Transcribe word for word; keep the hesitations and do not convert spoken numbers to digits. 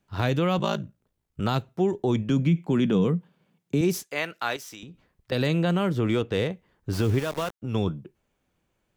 হায়দৰাবাদ নাগপুৰ ঔদ্যোগিক corridor H N I C তেলেংগানাৰ জৰিয়তে জহিৰাবাদ নোড